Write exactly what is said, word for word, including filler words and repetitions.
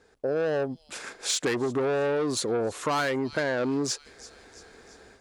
or stable doors, or frying pans.